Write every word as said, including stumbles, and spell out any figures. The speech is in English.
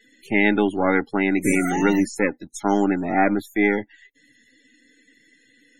candles while they're playing the game to really set the tone and the atmosphere.